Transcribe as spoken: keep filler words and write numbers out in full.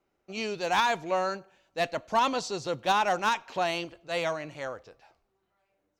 you that I've learned that the promises of God are not claimed, they are inherited.